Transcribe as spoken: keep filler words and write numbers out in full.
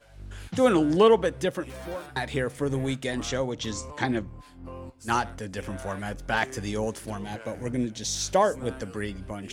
Doing a little bit different format here for the weekend show, which is kind of not the different format. It's back to the old format, but we're going to just start with the Brady Bunch